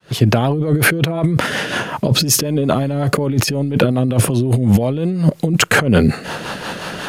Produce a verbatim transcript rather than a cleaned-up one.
darüber geführt haben, ob sie es denn in einer Koalition miteinander versuchen wollen und können.